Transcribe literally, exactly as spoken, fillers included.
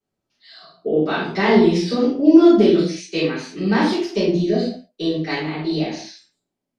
o bancales son uno de los sistemas más extendidos en Canarias.